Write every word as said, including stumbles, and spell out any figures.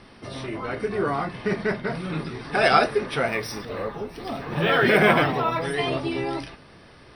She, but I could be wrong. Hey, I think Trihex is adorable. Come on. There you go. Thank you.